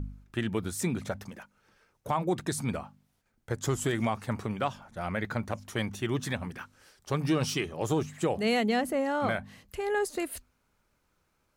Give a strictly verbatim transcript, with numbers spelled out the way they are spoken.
빌보드 싱글 차트입니다. 광고 듣겠습니다. 배철수의 음악 캠프입니다. 자, 아메리칸 탑 이십로 진행합니다. 전주현 씨 어서 오십시오. 네, 안녕하세요. 네. 테일러 스위프트